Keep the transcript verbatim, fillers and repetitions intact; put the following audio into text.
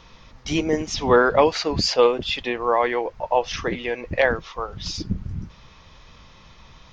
Demons were also sold to the Royal Australian Air Force.